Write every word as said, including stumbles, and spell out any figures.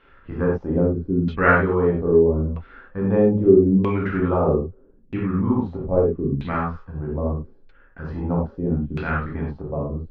He lets the youngsters brag away for a while, and then during momentary lull, he removes the pipe from his mouth and remarks, as he knocks the youngsters out against the bars.